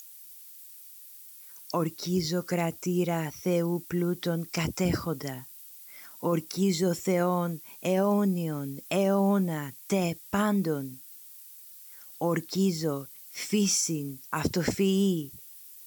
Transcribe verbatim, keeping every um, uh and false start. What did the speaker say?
Ορκίζω κρατήρα Θεού πλούτων κατέχοντα, ορκίζω Θεών αιώνιον αιώνα τε πάντων, ορκίζω φύσιν αυτοφυή